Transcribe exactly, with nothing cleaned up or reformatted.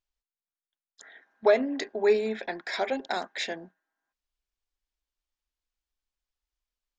Wind, wave and current action.